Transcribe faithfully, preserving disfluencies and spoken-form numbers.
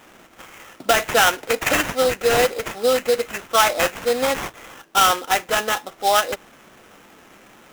But um, it tastes really good. It's really good if you fry eggs in this. Um, I've done that before. It's